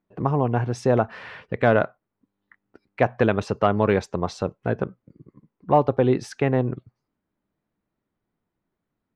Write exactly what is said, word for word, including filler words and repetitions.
Mä haluan nähdä siellä ja käydä kättelemässä tai morjastamassa näitä lautapeliskeneen